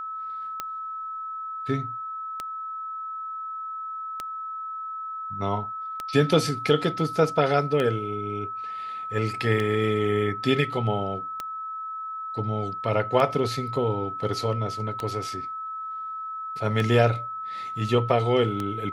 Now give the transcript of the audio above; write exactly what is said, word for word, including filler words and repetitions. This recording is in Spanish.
Sí, no. Siento, sí, creo que tú estás pagando el, el que tiene como, como para cuatro o cinco personas, una cosa así, familiar. Y yo pago el, el